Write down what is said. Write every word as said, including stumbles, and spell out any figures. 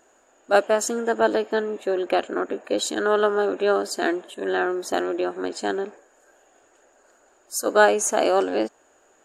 By pressing the bell icon, you will get notification all of my videos and you will never miss a video of my channel. So guys, I always